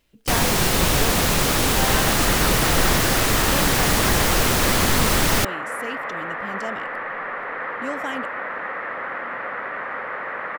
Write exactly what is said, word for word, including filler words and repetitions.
Safe during the pandemic. You'll find